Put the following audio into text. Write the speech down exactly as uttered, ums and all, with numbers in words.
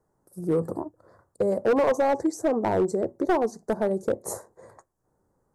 giyiyordum. Ee, onu azaltırsam bence birazcık da hareket